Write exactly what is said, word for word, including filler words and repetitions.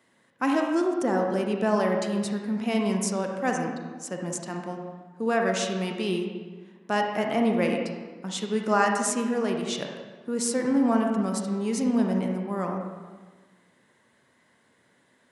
"I have little doubt Lady Bellairs deems her companion so at present," said Miss Temple, "whoever she may be. But, at any rate, I shall be glad to see her ladyship, who is certainly one of the most amusing women in the world."